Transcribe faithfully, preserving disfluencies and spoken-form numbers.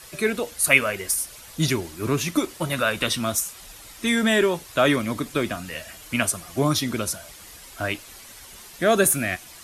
いけると幸いです。以上よろしくお願いいたします。っていうメールを太陽に送っといたんで、皆様ご安心ください。はい。ではですね、